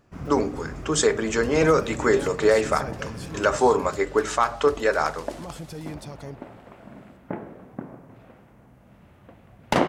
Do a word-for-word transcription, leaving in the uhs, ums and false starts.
Dunque, tu sei prigioniero di quello che hai fatto, della forma che quel fatto ti ha dato.